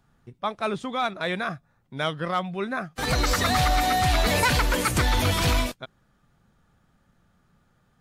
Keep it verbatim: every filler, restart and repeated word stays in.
Pangkalusugan, ayun na, nag-rumble na.